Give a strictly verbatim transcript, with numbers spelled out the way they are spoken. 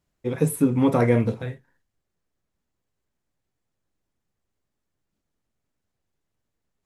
بحس بمتعة جامدة الحقيقة.